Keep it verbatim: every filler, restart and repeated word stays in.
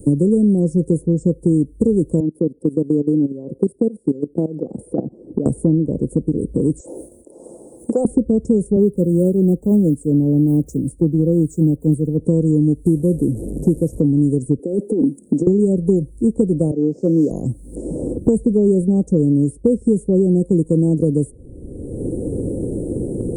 Nadalje možete slušati prvi koncert za violinu i orkestar Filipa Glasa. Ja sam Gorica Pilipović. Glas je počeo svoju karijeru na konvencionalan način, studirajući na konzervatorijumu Peabody, Čikaškom univerzitetu, Juilliardu i kod Dariuša Milhaua. Postigao je značajan uspeh i osvojio nekoliko nagrada